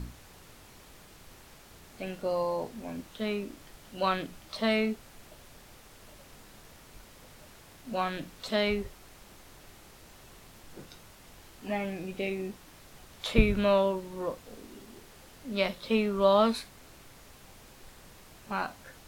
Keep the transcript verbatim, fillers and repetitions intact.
Single, one, two, one, two, one, two. Then you do two more, yeah, two rows. Like